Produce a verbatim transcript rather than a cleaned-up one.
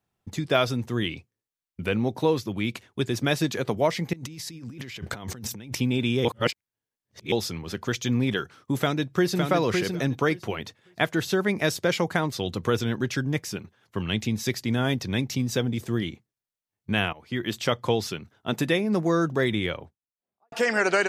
in two thousand three. Then we'll close the week with his message at the Washington, D C Leadership Conference in nineteen eighty-eight. Olson was a Christian leader who founded Prison founded Fellowship Prison and Breakpoint after serving as special counsel to President Richard Nixon from nineteen sixty-nine to nineteen seventy-three. Now, here is Chuck Colson on Today in the Word Radio. I came here today to